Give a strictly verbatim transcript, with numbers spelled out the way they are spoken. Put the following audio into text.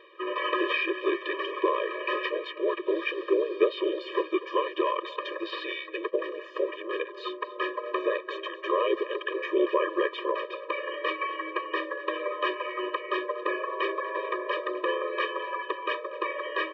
This ship lived in Dubai and transported ocean-going vessels from the dry docks to the sea in only forty minutes, thanks to drive and control by Rexroth.